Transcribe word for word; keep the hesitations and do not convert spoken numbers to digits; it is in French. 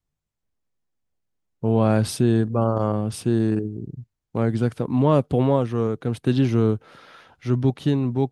Ouais, c'est ben c'est ouais exactement. Moi pour moi je comme je t'ai dit je je bouquine beaucoup